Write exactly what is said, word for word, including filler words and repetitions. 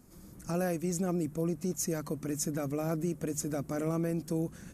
ale aj významní politici ako predseda vlády, predseda parlamentu,